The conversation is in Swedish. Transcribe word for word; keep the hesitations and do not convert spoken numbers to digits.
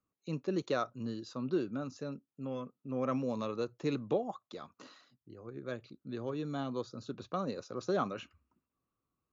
inte lika ny som du, men sedan no- några månader tillbaka. Vi har ju, verkl- vi har ju med oss en superspännande gäst, eller vad säger Anders?